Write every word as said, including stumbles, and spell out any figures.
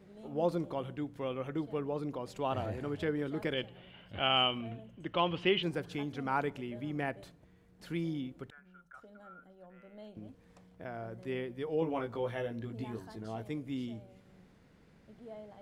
wasn't called Hadoop World, or Hadoop World wasn't called Strata, you know, whichever you look at it. Um, the conversations have changed dramatically. We met three potential customers. Uh, they, they all want to go ahead and do deals, you know. I think the